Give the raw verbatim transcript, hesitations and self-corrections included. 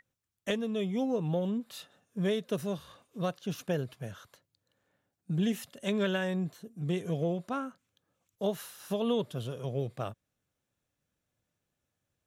En een jonge mond weet over wat gespeeld werd. Blijft Engeland bij Europa of verlaten ze Europa?